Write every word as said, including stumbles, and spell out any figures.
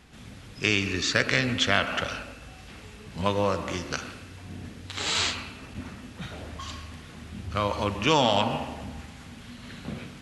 is the second chapter, Bhagavad Gita. Now Arjuna